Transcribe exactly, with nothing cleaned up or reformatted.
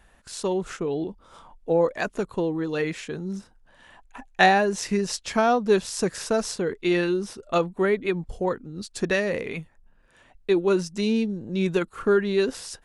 social, or ethical relations, as his childish successor is of great importance today. It was deemed neither courteous